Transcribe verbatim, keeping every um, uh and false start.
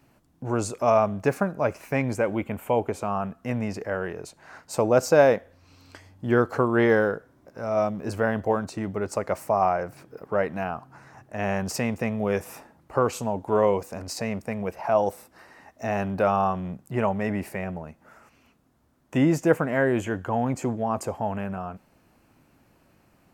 res, um, different like things that we can focus on in these areas. So let's say your career um, is very important to you, but it's like a five right now. And same thing with personal growth, and same thing with health, and um, you know, maybe family. These different areas you're going to want to hone in on.